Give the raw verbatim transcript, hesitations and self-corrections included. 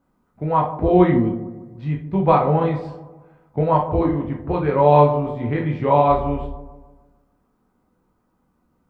com apoio de tubarões, com apoio de poderosos, de religiosos,